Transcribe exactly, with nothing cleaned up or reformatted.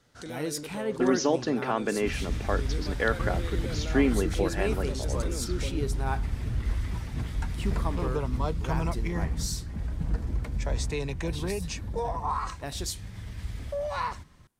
The resulting combination of parts was an aircraft with extremely poor handling qualities. Sushi is not cucumber. A little bit of mud coming up here. Rice. Try to stay in a good ridge. That's just